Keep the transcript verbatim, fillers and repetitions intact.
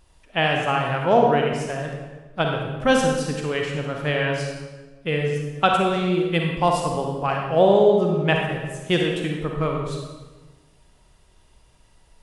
As I have already said, under the present situation of affairs, is utterly impossible by all the methods hitherto proposed.